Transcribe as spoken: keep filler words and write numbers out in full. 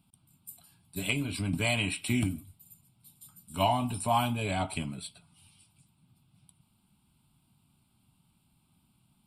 The Englishman vanished too, gone to find the alchemist.